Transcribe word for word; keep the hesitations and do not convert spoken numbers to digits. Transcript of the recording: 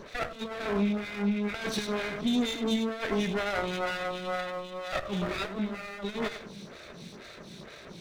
مساكين وإذا أظلمنا